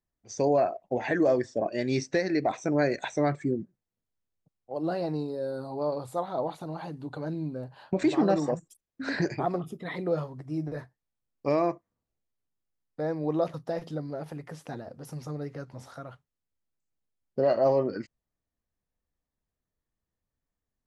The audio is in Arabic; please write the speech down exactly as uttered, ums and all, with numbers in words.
بس هو هو حلو قوي الصراحه، يعني يستاهل يبقى احسن واحد، احسن واحد فيهم. والله يعني آه، هو الصراحه هو احسن واحد، وكمان آه، هم مفيش منافسه عملوا اصلا. عملوا فكره حلوه وجديده. اه. فاهم؟ واللقطه بتاعت لما قفل الكاست على باسم سمرة دي كانت مسخره. لا هو